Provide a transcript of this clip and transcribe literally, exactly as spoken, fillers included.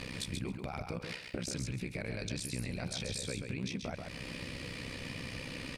sviluppato per semplificare la gestione e l'accesso ai principali